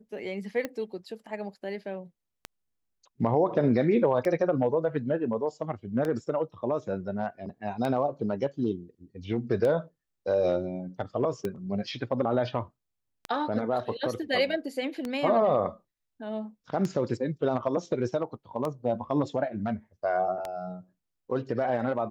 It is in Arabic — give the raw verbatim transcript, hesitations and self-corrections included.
يعني سافرت وكنت شفت حاجة مختلفة و... ما هو كان جميل، هو كده كده الموضوع ده في دماغي، موضوع السفر في دماغي، بس انا قلت خلاص يعني ده انا يعني يعني انا وقت ما جات لي ال- الجوب ده آه كان خلاص مناقشتي فاضل عليها شهر. اه فانا كنت بقى خلصت فكرت طب تقريبا تسعين في المية من ال... اه اه. خمسة وتسعين في انا خلصت الرساله، كنت خلاص ب- بخلص ورق المنح، فقلت بقى يعني انا بعد